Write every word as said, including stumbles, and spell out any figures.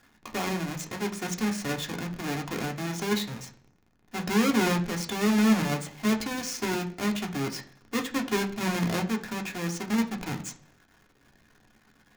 boundaries of existing social and political organizations. The behavior of pastoral nomads had to receive attributes which would give him an agricultural significance.